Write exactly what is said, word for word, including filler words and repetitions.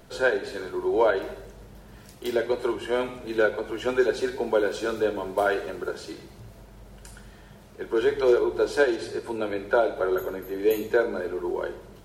seis en el Uruguay y la construcción, y la construcción de la circunvalación de Amambai en Brasil. El proyecto de Ruta seis es fundamental para la conectividad interna del Uruguay.